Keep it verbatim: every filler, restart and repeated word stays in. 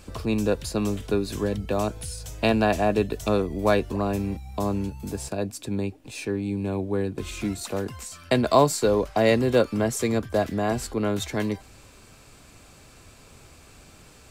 cleaned up some of those red dots, and I added a white line on the sides to make sure you know where the shoe starts. And also, I ended up messing up that mask when I was trying to